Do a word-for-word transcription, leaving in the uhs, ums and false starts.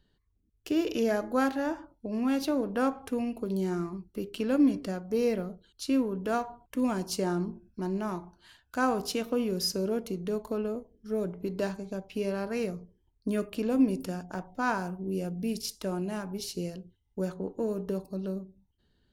Ki i agwata ongweco odok tung kunyango pi kilomita abiro ci odok tung acam manok ka ociko yo Soroti Dokolo road pi dakika pyera aryo nyo kilomita apar wiye abic tone abicel wek o Dokolo.